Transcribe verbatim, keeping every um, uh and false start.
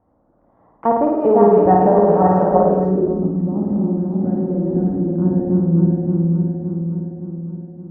I think it would be better to have support groups.